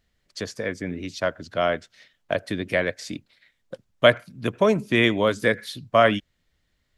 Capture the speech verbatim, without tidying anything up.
just as in the Hitchhiker's Guide uh, to the Galaxy. But the point there was that by